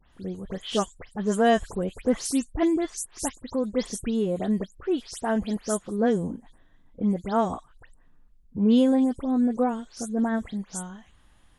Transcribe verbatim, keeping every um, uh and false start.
With a shock as of earthquake, the stupendous spectacle disappeared, and the priest found himself alone, in the dark, kneeling upon the grass of the mountainside.